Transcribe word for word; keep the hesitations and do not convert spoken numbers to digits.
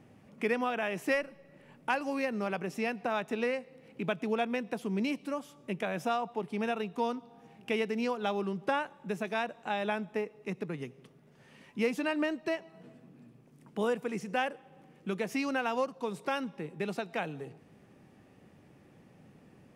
Queremos agradecer al Gobierno, a la presidenta Bachelet y particularmente a sus ministros, encabezados por Jimena Rincón, que haya tenido la voluntad de sacar adelante este proyecto. Y adicionalmente, poder felicitar lo que ha sido una labor constante de los alcaldes.